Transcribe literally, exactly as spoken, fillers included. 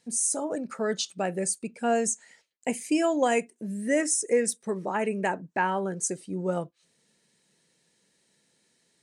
I'm so encouraged by this because I feel like this is providing that balance, if you will.